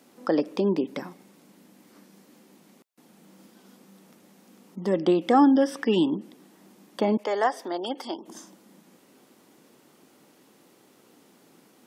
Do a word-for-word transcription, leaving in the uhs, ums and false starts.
collecting data. The data on the screen can tell us many things.